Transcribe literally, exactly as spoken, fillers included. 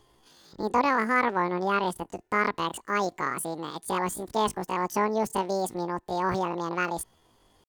niin todella harvoin on järjestetty tarpeeksi aikaa sinne, että siellä olisi keskustelua, että se on just se viisi minuuttia ohjelmien välistä.